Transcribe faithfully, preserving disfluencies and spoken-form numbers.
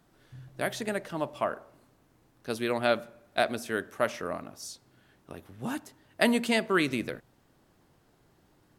they're actually going to come apart because we don't have atmospheric pressure on us. You're like, what? And you can't breathe either.